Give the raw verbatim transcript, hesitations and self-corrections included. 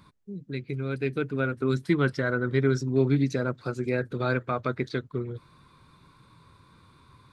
लेकिन वो देखो तुम्हारा दोस्त ही मर जा रहा था, फिर उस वो भी बेचारा फंस गया तुम्हारे पापा के चक्कर में।